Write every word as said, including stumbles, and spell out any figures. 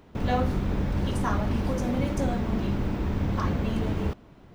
แล้วอีกสามอาทิตย์กูจะไม่ได้เจอมึงอีกหลายปีเลย